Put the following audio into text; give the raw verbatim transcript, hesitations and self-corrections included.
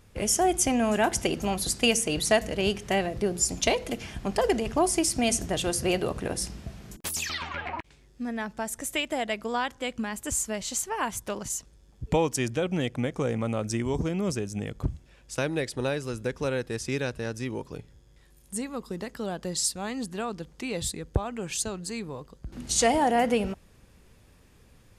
Es aicinu rakstīt mums uz tiesības at Rīga T V divdesmit četri, un tagad ieklausīsimies dažos viedokļos. Manā paskastītē regulāri tiek mestas svešas vēstules. Policijas darbinieki meklēja manā dzīvoklī noziedznieku. Saimnieks man aizliedz deklarēties īrētajā dzīvoklī. Dzīvoklī deklarētais vainas draud ar tiesu, ja pārdošu savu dzīvokli. Šajā raidījumā